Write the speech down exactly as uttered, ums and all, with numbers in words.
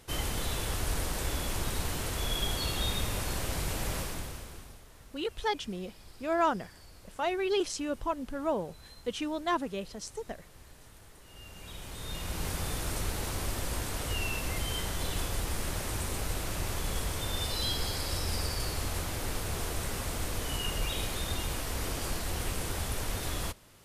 Will you pledge me, your honour, if I release you upon parole, that you will navigate us thither?